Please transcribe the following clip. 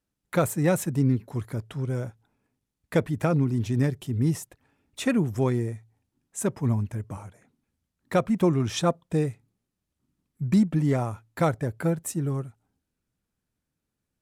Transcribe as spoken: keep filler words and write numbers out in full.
Ca să iasă din încurcătură, capitanul inginer chimist ceru voie să pună o întrebare. Capitolul șapte, Biblia, Cartea Cărților,